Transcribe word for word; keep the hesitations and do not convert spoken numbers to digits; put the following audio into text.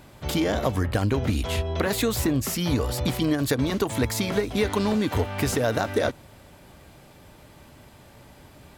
Kia of Redondo Beach. Precios sencillos y financiamiento flexible y económico que se adapte a